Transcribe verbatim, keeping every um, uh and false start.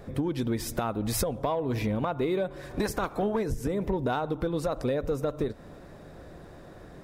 do estado de São Paulo, Jean Madeira, destacou o exemplo dado pelos atletas da terceira